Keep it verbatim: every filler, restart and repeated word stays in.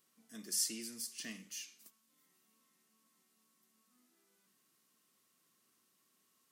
and the seasons change.